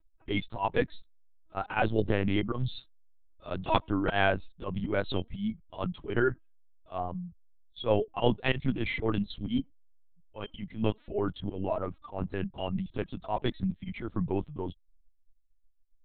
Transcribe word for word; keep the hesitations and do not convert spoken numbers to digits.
based topics, uh, as will Dan Abrams, uh, Doctor Raz W S O P on Twitter. Um, so I'll enter this short and sweet, but you can look forward to a lot of content on these types of topics in the future from both of those